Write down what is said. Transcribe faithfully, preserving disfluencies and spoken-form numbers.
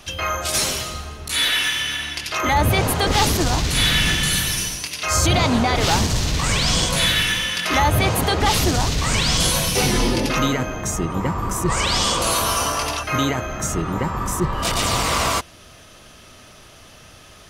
羅刹と化すわ。修羅になるわ。羅刹と化すわ。リラックスリラックスリラックスリラックス。